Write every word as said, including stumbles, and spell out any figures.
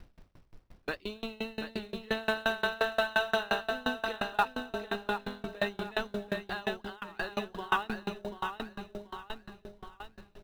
فإن